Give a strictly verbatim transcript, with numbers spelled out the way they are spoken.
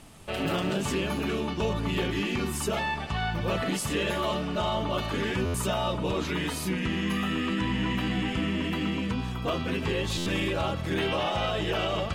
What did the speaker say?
Нам на землю Бог явился, во Христе Он нам открылся, Божий Сын. Под предвечный открывая